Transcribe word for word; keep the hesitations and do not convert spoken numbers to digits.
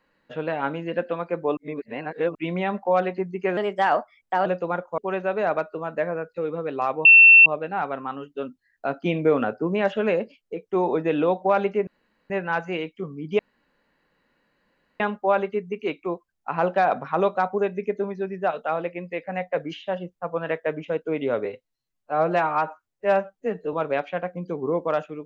আসলে আমি যেটা তোমাকে বলতে প্রিমিয়াম কোয়ালিটির দিকে যদি যাও তাহলে তোমার খরচ পড়ে যাবে, আবার তোমার দেখা যাচ্ছে ওইভাবে লাভ হবে না, আবার মানুষজন আহ, কিনবেও না। তুমি আসলে একটু ওই যে লো কোয়ালিটির না, যে একটু মিডিয়াম কোয়ালিটির দিকে, একটু হালকা ভালো কাপড়ের দিকে তুমি যদি যাও, তাহলে কিন্তু এখানে একটা বিশ্বাস স্থাপনের একটা বিষয় তৈরি হবে। তাহলে আস্তে আস্তে তোমার ব্যবসাটা কিন্তু গ্রো করা শুরু